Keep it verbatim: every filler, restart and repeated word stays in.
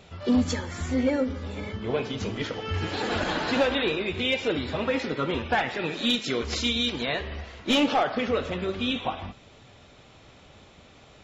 一九四六年。有问题请举手。计算机领域第一次里程碑式的革命诞生于一九七一年，英特尔推出了全球第一款